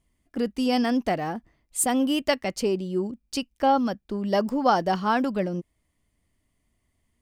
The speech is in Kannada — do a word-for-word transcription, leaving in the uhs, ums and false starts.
ಕೃತಿಯ ನಂತರ, ಸಂಗೀತ ಕಛೇರಿಯು ಚಿಕ್ಕ ಮತ್ತು ಲಘುವಾದ ಹಾಡುಗಳೊಂದಿಗೆ ಕೊನೆಗೊಳ್ಳುತ್ತದೆ.